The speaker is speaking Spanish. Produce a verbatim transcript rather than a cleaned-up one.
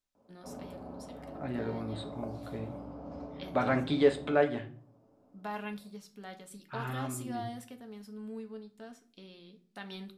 No sé, hay algunos cerca de Hay algunos, playa. ok. Barranquilla es Entonces, playa. Barranquilla es playa, sí. Ah, Otras ciudades que también son muy bonitas, eh, también